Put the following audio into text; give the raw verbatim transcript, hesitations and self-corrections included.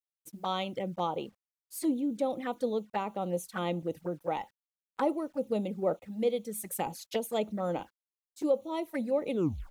mind and body, so you don't have to look back on this time with regret. I work with women who are committed to success, just like Myrna. To apply for your interview,